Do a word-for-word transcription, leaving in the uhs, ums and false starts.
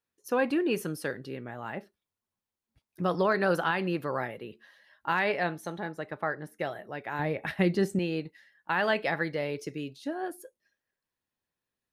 So I do need some certainty in my life. But Lord knows I need variety. I am sometimes like a fart in a skillet. Like I, I just need, I like every day to be just